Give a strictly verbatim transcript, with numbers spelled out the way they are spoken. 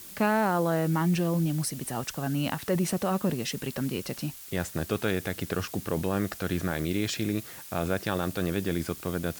ale manžel nemusí byť zaočkovaný a vtedy sa to ako rieši pri tom dieťati? Jasné, toto je taký trošku problém, ktorý sme aj my riešili a zatiaľ nám to nevedeli zodpovedať